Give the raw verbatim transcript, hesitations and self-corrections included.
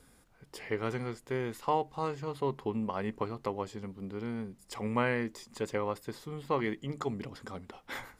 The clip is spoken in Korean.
제가 생각했을 때 사업하셔서 돈 많이 버셨다고 하시는 분들은 정말 진짜 제가 봤을 때 순수하게 인건비라고 생각합니다.